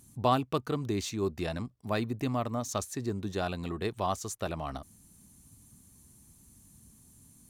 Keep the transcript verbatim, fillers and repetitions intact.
ബാൽപക്രം ദേശീയോദ്യാനം വൈവിധ്യമാർന്ന സസ്യജന്തുജാലങ്ങളുടെ വാസസ്ഥലമാണ്.